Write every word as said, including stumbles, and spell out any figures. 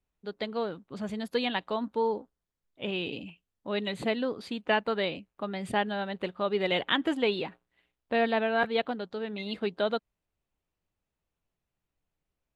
No tengo, o sea, si no estoy en la compu eh, o en el celu, sí trato de comenzar nuevamente el hobby de leer. Antes leía, pero la verdad ya cuando tuve mi hijo y todo,